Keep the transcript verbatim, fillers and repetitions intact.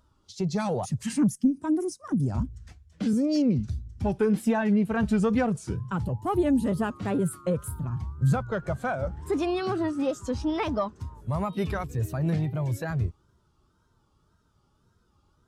się działa. Przepraszam, z kim pan rozmawia? Z nimi. Potencjalni franczyzobiorcy. A to powiem, że Żabka jest ekstra. W Żabka Cafe codziennie możesz zjeść coś innego. Mam aplikację z fajnymi promocjami.